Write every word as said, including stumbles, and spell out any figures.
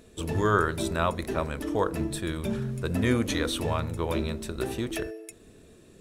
Words now become important to the new G S one going into the future.